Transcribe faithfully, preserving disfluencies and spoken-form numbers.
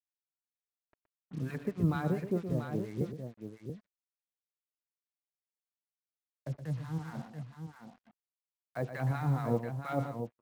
लेकिन मारे क्यों जाएँगे भैया? अच्छा हाँ, अच्छा हाँ, अच्छा हाँ, हाँ, वो हाँ, वो